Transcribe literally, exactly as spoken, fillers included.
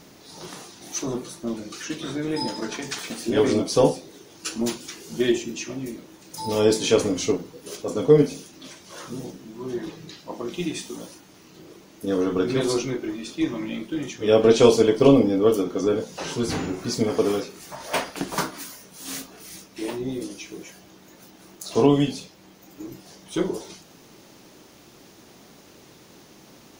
Что за постановление? Пишите заявление, обращайтесь. Я уже написал? Ну, я еще ничего не видел. Ну, а если сейчас напишу, ознакомите? Ну, вы обратились туда. Я уже обратился. Мне должны привезти, но мне никто ничего не... Я обращался электронно, мне дважды отказали. Пришлось письменно подавать. Я не видел ничего еще. Скоро увидите. Все.